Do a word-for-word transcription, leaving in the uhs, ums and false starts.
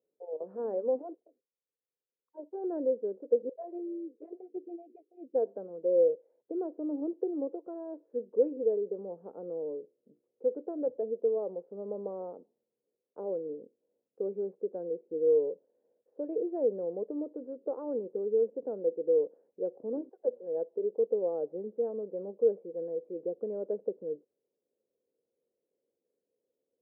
もう、はい、もうほんとあ、そうなんですよ。ちょっと左全体的に行き過ぎちゃったので、で、まあ、そのほんとに元からすっごい左でもう、はあの、極端だった人はもうそのまま青に投票してたんですけど、それ以外のもともとずっと青に投票してたんだけど、いや、この人たちのやってることは全然あのデモクラシーじゃないし、逆に私たちの